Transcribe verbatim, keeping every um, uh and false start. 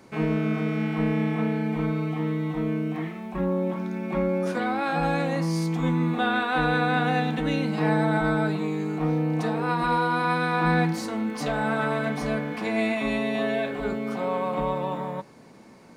Christ, remind me how you died. Sometimes I can't recall.